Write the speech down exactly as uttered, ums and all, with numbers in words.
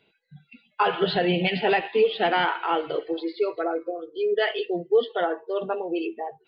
El procediment selectiu serà el d'oposició per al torn lliure i concurs per al torn de mobilitat.